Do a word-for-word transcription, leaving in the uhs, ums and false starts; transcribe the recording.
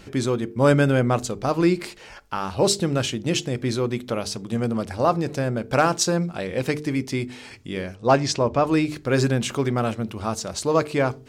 epizóde. Moje meno je Marcel Pavlík a hosťom našej dnešnej epizódy, ktorá sa bude venovať hlavne téme práce a jej efektivity, je Ladislav Pavlík, prezident školy manažmentu há cé á Slovakia.